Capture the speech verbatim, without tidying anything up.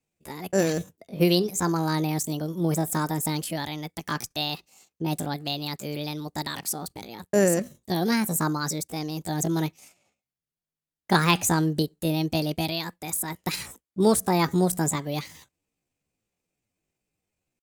Mm. Hyvin samanlainen, jos niinku muistat Satan Sanctuaryn, että kaksi D Metroidvania tyylinen, mutta Dark Souls periaatteessa. Mm. Tuo on vähän se samaa systeemiä. Tuo on semmonen kahdeksanbittinen peli periaatteessa, että musta ja mustan sävyjä.